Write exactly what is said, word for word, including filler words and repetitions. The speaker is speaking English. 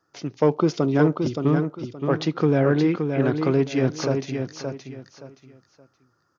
focused on young people, particularly in a collegiate setting.